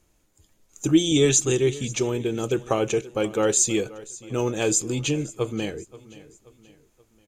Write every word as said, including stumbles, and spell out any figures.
Three years later he joined another project by Garcia, known as Legion of Mary.